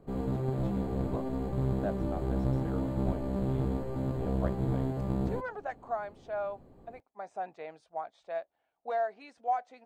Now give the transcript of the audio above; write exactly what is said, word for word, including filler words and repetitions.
Look, that's not necessarily going to be the right thing. Do you remember that crime show? I think my son James watched it, where he's watching